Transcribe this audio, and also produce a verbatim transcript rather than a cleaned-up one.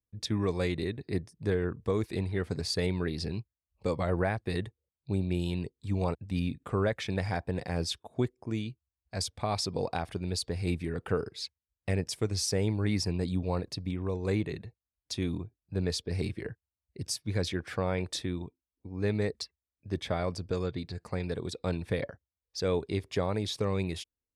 to related, it, they're both in here for the same reason. But by rapid, we mean you want the correction to happen as quickly as possible after the misbehavior occurs. And it's for the same reason that you want it to be related to the misbehavior. It's because you're trying to limit the child's ability to claim that it was unfair. So if Johnny's throwing his